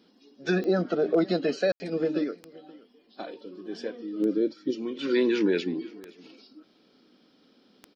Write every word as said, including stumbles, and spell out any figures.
de entre oitenta e sete e noventa e oito. Ah, entre oitenta e sete e noventa e oito fiz muitos vinhos mesmo.